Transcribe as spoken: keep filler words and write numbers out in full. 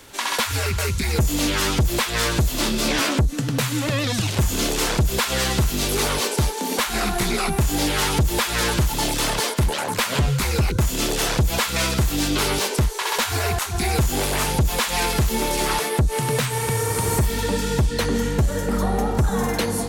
Cold heart is